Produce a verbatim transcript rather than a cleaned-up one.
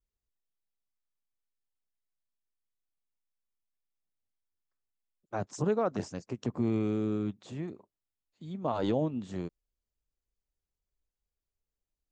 あ、それがですね、結局、じゅう今よんじゅう